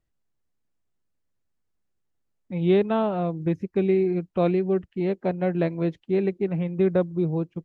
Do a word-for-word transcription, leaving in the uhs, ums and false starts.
ये ना बेसिकली टॉलीवुड की है, कन्नड़ लैंग्वेज की है, लेकिन हिंदी डब भी हो चुकी